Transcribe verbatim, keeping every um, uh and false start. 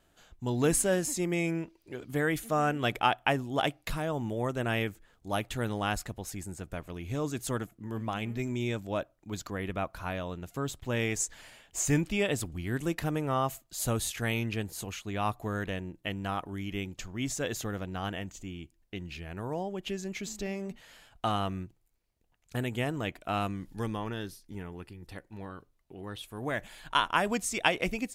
Melissa is seeming very fun. Like I, I like Kyle more than I've liked her in the last couple seasons of Beverly Hills. It's sort of reminding me of what was great about Kyle in the first place. Cynthia is weirdly coming off so strange and socially awkward and, and not reading. Teresa is sort of a non-entity in general, which is interesting. Um, and again, like um, Ramona is, you know, looking ter- more worse for wear. I, I would see, I, I think it's